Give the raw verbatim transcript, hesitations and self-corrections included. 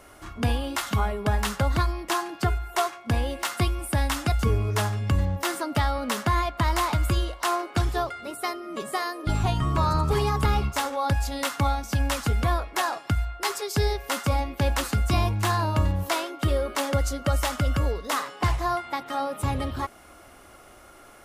你財運到亨通，祝福你精神一條龍，歡送舊年拜拜啦 M C O， 恭祝你新年生意興旺，不要再找我吃貨，新年吃肉肉，能吃師傅減肥不許借口 ，Thank you 陪我吃過酸甜苦辣，大口大口才能快。